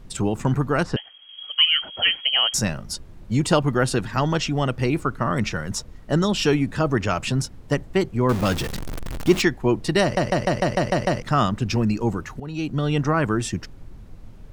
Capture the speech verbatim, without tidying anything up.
tool from Progressive. Sounds. You tell Progressive how much you want to pay for car insurance, and they'll show you coverage options that fit your budget. Get your quote today. Com to join the over twenty-eight million drivers who